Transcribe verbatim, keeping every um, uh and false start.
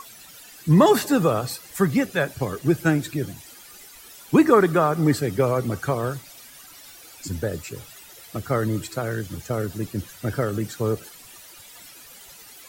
Most of us forget that part with Thanksgiving. We go to God and we say, God, my car is in bad shape. My car needs tires. My tire's leaking. My car leaks oil.